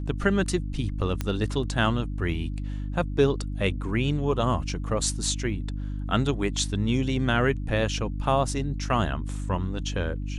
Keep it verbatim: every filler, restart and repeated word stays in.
The primitive people of the little town of Brieg have built a greenwood arch across the street, under which the newly married pair shall pass in triumph from the church.